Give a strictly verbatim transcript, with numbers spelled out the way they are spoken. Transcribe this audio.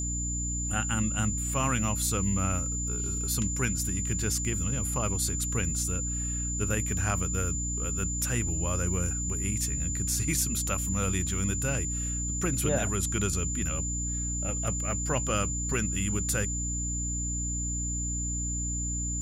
uh, and and firing off some uh, some prints that you could just give them, you know, five or six prints that that they could have at the at the table while they were, were eating, and could see some stuff from earlier during the day. The prints were yeah. never as good as a you know a, a, a proper print that you would take